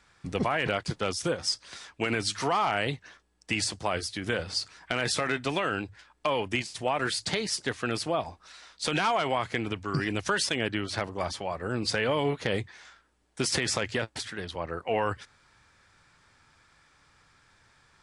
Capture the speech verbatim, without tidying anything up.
The viaduct does this. When it's dry, these supplies do this. And I started to learn, oh, these waters taste different as well. So now I walk into the brewery, and the first thing I do is have a glass of water and say, oh, okay, this tastes like yesterday's water. Or